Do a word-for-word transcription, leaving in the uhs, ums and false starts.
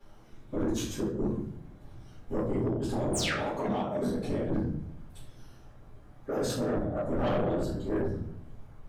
But it's true. What people always talk about alcohol as a kid. I swear, when I was a kid,